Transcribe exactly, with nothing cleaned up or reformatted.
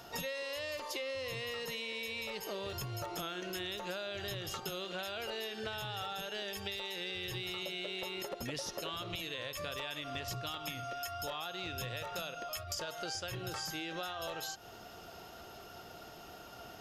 Cherry हो अनघड़ सुघड़ नार मेरी। निष्कामी रहकर यानी निष्कामी कुआरी रहकर सत्संग सेवा और